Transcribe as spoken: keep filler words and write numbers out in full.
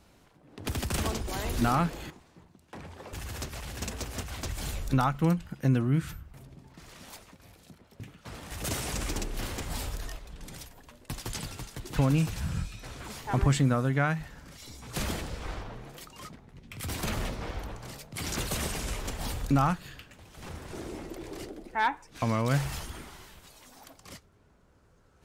One blank. Knock. Knocked one in the roof. twenty. I'm pushing the other guy. Knock. Cracked. On my way.